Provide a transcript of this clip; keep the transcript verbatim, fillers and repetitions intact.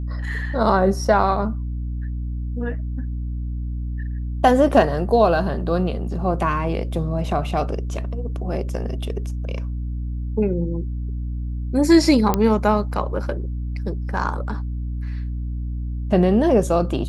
好好笑哦。对，但是可能过了很多年之后，大家也就会笑笑的讲，也不会真的觉得怎么样。嗯，但是幸好没有到搞得很很尬啦。可能那个时候的